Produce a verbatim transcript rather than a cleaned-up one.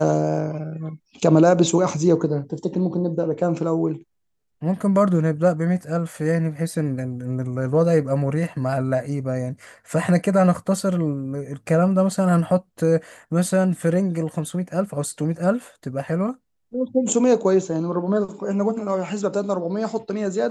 كملابس وأحذية وكده، تفتكر ممكن نبدأ بكام في الأول؟ ممكن برضو نبدأ بمئة ألف يعني، بحيث إن إن إن الوضع يبقى مريح مع اللعيبة يعني. فإحنا كده هنختصر ال- الكلام ده، مثلا هنحط مثلا في رينج الخمسمية ألف أو ستمية ألف تبقى حلوة. خمسمية كويسة يعني، أربعمية احنا قلنا لو الحسبة بتاعتنا أربعمية، حط مية زيادة.